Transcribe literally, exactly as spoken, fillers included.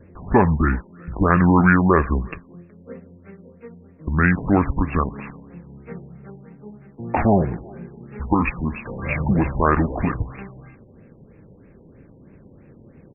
Sunday, January eleventh. The Main Source presents Chrome versus Suicidal Clips.